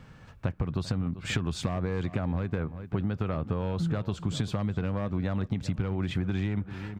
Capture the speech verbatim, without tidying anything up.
Tak proto jsem šel do Slávie, říkám, hejte, pojďme to dát, to, já to zkusím s vámi trénovat, udělám letní přípravu, když vydržím,